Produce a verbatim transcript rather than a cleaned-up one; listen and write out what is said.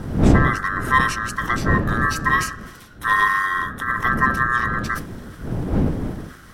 Son esterizadas, en este caso con estrés, que, que me encuentro teniendo muchos